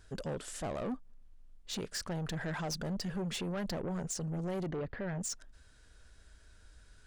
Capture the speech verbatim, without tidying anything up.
old fellow," she exclaimed to her husband, to whom she went at once and related the occurrence.